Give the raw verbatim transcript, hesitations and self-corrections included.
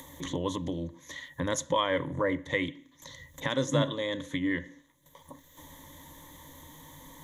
Plausible, and that's by Ray Peat. How does that land for you?